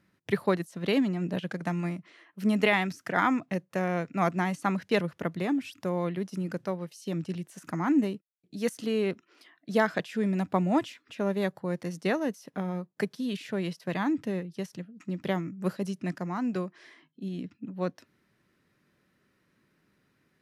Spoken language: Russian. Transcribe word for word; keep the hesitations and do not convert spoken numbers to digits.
приходит со временем, даже когда мы внедряем Scrum, это ну, одна из самых первых проблем, что люди не готовы всем делиться с командой. Если я хочу именно помочь человеку это сделать, какие еще есть варианты, если не прям выходить на команду и вот...